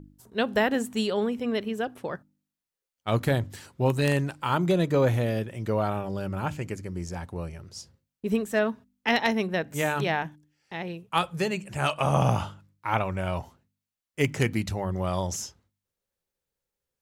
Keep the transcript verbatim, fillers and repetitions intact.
Nope, that is the only thing that he's up for. Okay. Well, then I'm going to go ahead and go out on a limb, and I think it's going to be Zach Williams. You think so? I, I think that's, yeah. yeah I uh, Then it, now, uh, I don't know. It could be Torrin Wells.